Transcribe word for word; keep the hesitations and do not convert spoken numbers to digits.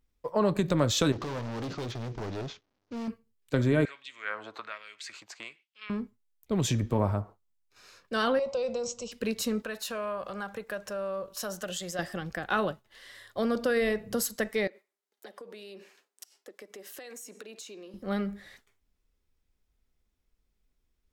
Ono, keď to máš všade koleno, rýchlejšie nepôjdeš. Mm. Takže ja ich obdivujem, že to dávajú psychicky. Mm. To musíš byť povaha. No ale je to jeden z tých príčin, prečo napríklad sa zdrží záchranka. Ale ono to je, to sú také akoby také tie fancy príčiny. Len